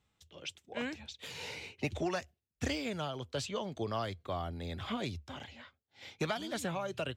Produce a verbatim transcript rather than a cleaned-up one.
kaksitoistavuotias. Mm. Niin kuule, treenailut tässä jonkun aikaan niin haitaria. Ja välillä se haitari